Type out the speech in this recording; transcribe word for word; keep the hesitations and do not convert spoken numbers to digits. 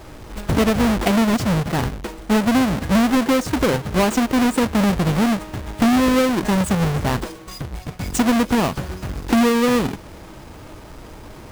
여러분 안녕하십니까? 여기는 미국의 수도 워싱턴에서 보내드리는 비오에이 방송입니다. 지금부터 비오에이